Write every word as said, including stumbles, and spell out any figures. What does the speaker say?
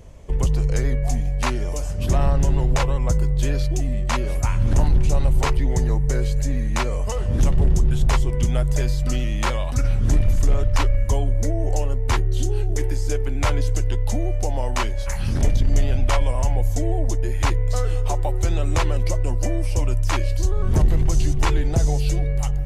What's the A P? Yeah. Sliding on the water like a jet ski. Yeah. I'm tryna fuck you on your bestie. Yeah. Chopper with this girl, so do not test me. Yeah. Quick flood drip, go woo on a bitch. fifty-seven ninety, spent the coupe on my wrist. Multi-million dollar, I'm a fool with the hits. Hop off in the lemon, drop the roof, show the tits. Rapping, but you really not gon' shoot.